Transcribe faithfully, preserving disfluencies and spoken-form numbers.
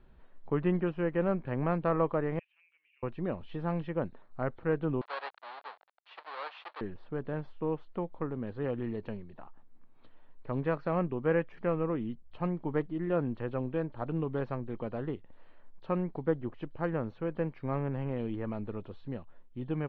골딘 교수에게는 백만 달러가량의 상금이 주어지며 시상식은 알프레드 노벨의 기일인 십이월 십일 스웨덴 수도 스톡홀름에서 열릴 예정입니다. 경제학상은 노벨의 출연으로 천구백일 년 제정된 다른 노벨상들과 달리 천구백육십팔 년 스웨덴 중앙은행에 의해 만들어졌으며 이듬해